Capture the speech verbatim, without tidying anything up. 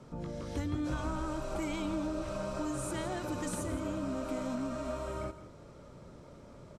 Then nothing was ever the same again.